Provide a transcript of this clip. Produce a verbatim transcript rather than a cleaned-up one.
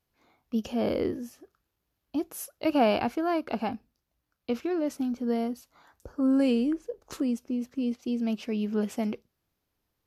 because it's okay. I feel like, okay, if you're listening to this, please, please, please, please, please make sure you've listened